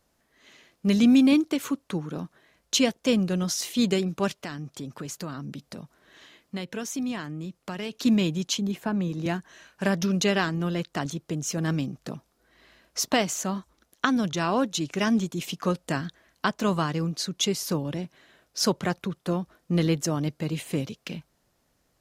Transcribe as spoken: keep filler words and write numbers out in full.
Nell'imminente futuro ci attendono sfide importanti in questo ambito. Nei prossimi anni parecchi medici di famiglia raggiungeranno l'età di pensionamento. Spesso hanno già oggi grandi difficoltà a trovare un successore, soprattutto nelle zone periferiche.